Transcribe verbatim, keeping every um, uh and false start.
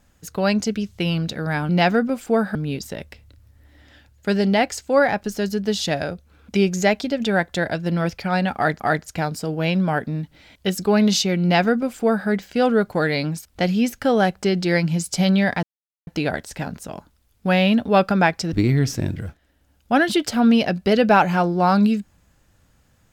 is going to be themed around never-before-heard music. For the next four episodes of the show, the executive director of the North Carolina Arts Council, Wayne Martin, is going to share never-before-heard field recordings that he's collected during his tenure at the Arts Council. Wayne, welcome back to the... Be here, Sandra. Why don't you tell me a bit about how long you've